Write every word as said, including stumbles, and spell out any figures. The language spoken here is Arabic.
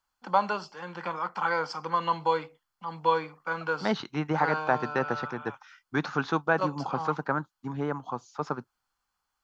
بانداز، لان دي كانت اكتر حاجه بستخدمها، نمباي نمباي بانداز. ماشي، دي دي حاجات بتاعة الdata، شكل الdata. آه beautiful soup بقى دي بالظبط اه. مخصصة كمان، دي هي مخصصة بت